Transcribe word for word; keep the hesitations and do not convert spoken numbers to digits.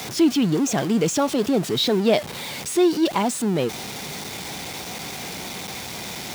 最具影响力的消费电子盛宴 C E S 美。